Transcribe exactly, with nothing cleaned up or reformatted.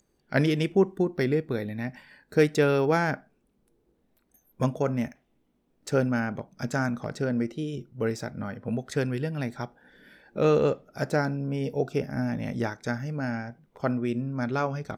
อันนี้อันนี้พูดพูดไปเรื่อยเปื่อยเลยนะเคยเจอว่าบางคนเนี่ยเชิญมาบอกอาจารย์ขอเชิญไปที่บริษัทหน่อยผมบอกเชิญไปเรื่องอะไรครับเอออาจารย์มี โอ เค อาร์ เนี่ยอยากจะให้มาคอนวินส์มาเล่าให้กับ